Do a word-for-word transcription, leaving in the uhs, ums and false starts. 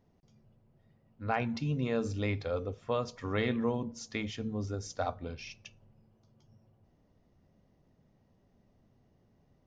Nineteen years later the first railroad station was established.